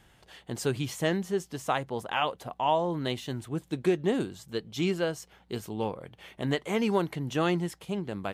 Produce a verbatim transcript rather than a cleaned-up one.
And so he sends his disciples out to all nations with the good news that Jesus is Lord, and that anyone can join his kingdom by